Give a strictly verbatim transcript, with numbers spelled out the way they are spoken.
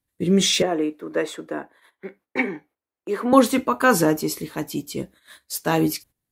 перемещали туда-сюда. Их можете показать, если хотите, ставить